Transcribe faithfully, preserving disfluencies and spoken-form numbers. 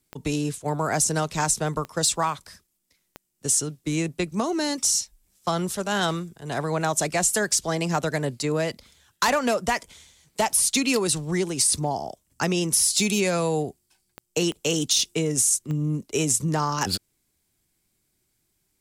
will be former S N L cast member Chris Rock. This will be a big moment. Fun for them and everyone else. I guess they're explaining how they're going to do it. I don't know. That that studio is really small. I mean, Studio eight H is is not